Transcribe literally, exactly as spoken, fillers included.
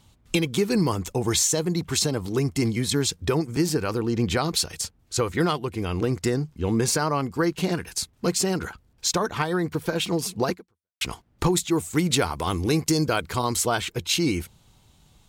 In a given month, over seventy percent of LinkedIn users don't visit other leading job sites. So if you're not looking on LinkedIn, you'll miss out on great candidates like Sandra. Start hiring professionals like a professional. Post your free job on linkedin dot com slash achieve